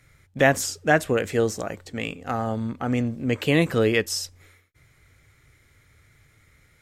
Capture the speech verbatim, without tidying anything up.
That's that's what it feels like to me. Um, I mean, mechanically, it's